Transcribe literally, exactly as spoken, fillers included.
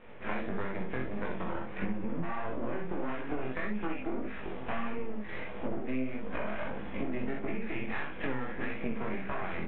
trying to bring a certain missile. Uh, was the one who essentially, um, the, uh, the, the briefing after nineteen forty-five,